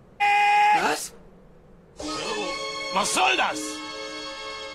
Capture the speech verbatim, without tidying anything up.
Was? Was soll das?